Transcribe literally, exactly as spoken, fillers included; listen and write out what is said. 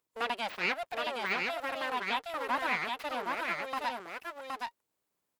உனக்கு சாவித்திரியின் வாழ்க்கை வரலாறு கேட்கும் போது ஆச்சரியமாக உள்ளது உள்ளது